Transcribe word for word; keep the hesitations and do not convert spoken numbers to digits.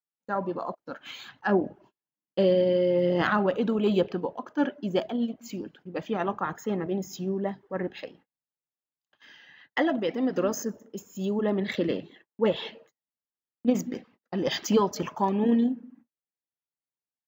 بتاعه بيبقى اكتر، او آه عوائده ليا بتبقى اكتر اذا قلت سيولته، يبقى في علاقه عكسيه ما بين السيوله والربحيه. قال لك بيتم دراسه السيوله من خلال واحد نسبه الاحتياطي القانوني